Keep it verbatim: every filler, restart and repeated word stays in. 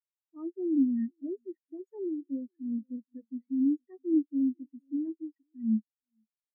Hoy en día es extensamente usado por percusionistas de diferentes estilos musicales.